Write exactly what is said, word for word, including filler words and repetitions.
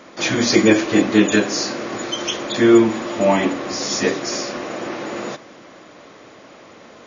two significant digits, two point six.